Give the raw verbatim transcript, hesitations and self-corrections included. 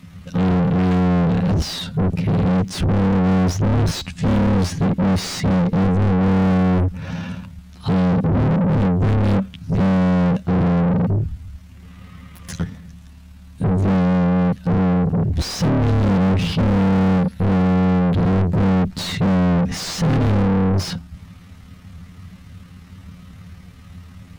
Oh, yes, okay, it's one of those last views that you see everywhere. Uh, when we bring up the, um, the um, simulator here, and I'll go to settings.